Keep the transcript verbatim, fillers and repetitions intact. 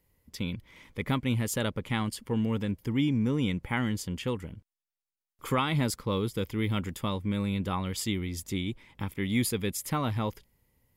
The company has set up accounts for more than three million parents and children. Cry has closed a three hundred twelve million dollars Series D after use of its telehealth